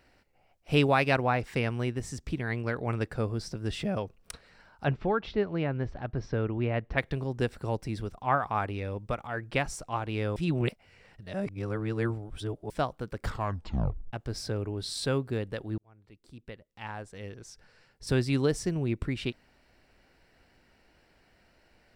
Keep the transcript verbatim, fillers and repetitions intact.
Hey, Why God Why family, this is Peter Englert, one of the co-hosts of the show. Unfortunately, on this episode, we had technical difficulties with our audio, but our guest's audio, he felt that the content episode was so good that we wanted to keep it as is. So as you listen, we appreciate